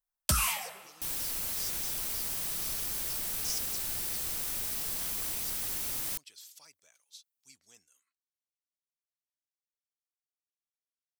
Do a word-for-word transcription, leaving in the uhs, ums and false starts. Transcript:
We don't just fight battles, we win them.